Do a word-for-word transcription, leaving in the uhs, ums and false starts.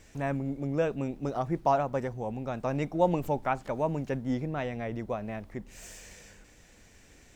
นายมึงมึงเลิกมึงมึงเอาพี่ป๊อตออกไปจากหัวมึงก่อนตอนนี้กูว่ามึงโฟกัสกับว่ามึงจะดีขึ้นมายังไงดีกว่าแนนคือ